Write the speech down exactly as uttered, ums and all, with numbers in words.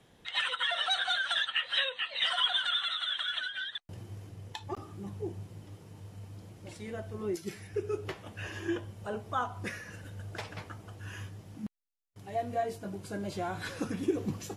Oh, naku. Nasira tuloy. Palpak. Ayan guys, nabuksan na siya.